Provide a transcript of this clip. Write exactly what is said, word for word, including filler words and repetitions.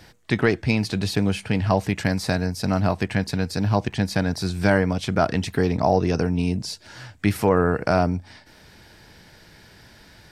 to great pains to distinguish between healthy transcendence and unhealthy transcendence, and healthy transcendence is very much about integrating all the other needs before um,